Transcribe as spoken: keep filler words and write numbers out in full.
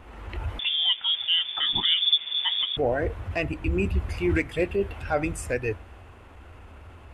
Boy, and he immediately regretted having said it.